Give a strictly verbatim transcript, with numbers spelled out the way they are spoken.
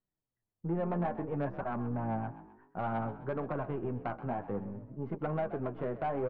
Hindi naman natin inasam na uh, ganun kalaki impact natin. Isip lang natin, mag-share tayo,